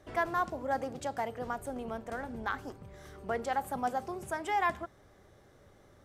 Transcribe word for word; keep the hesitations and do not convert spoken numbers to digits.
नागरिकांना पोहरादेवीच्या कार्यक्रमाचं निमंत्रण नाही. बंजारा समाजातून संजय राठोड